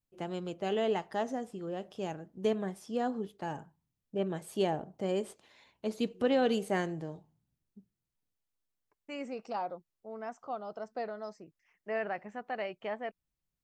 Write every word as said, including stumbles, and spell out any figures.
me meto a lo de la casa, sí voy a quedar demasiado ajustada, demasiado. Entonces, estoy priorizando. Sí, sí, claro, unas con otras, pero no, sí, de verdad que esa tarea hay que hacer